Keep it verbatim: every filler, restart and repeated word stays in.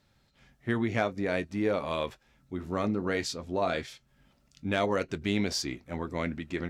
Here we have the idea of we've run the race of life. Now we're at the Bema seat and we're going to be given